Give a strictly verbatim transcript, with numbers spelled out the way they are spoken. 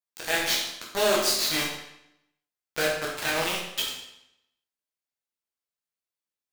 actually close to Bedford County.